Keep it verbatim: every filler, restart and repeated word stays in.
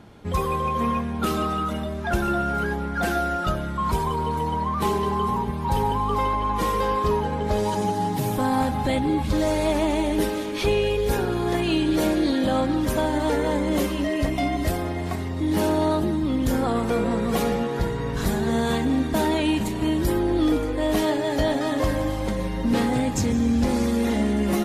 ฝากเป็นเพลงให้ลอยเล่นลมไปล่องลอยผ่านไปถึงเธอแม้จะเหนื่อย